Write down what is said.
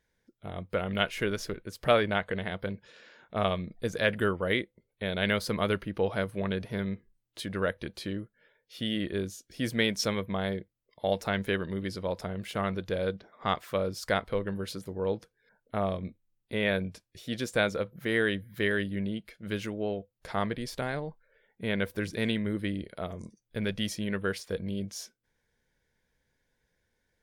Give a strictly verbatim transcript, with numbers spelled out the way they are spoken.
uh, but I'm not sure this would, it's probably not going to happen, um, is Edgar Wright. And I know some other people have wanted him to direct it too. He is, he's made some of my all-time favorite movies of all time, Shaun of the Dead, Hot Fuzz, Scott Pilgrim versus the World. Um, and he just has a very, very unique visual comedy style. And if there's any movie um, in the D C universe that needs